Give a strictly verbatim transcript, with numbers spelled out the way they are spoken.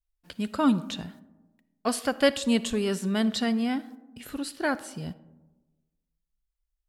nie kończę. Ostatecznie czuję zmęczenie i frustrację.